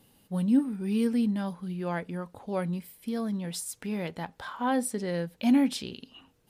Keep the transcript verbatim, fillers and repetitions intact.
When you really know who you are at your core and you feel in your spirit that positive energy,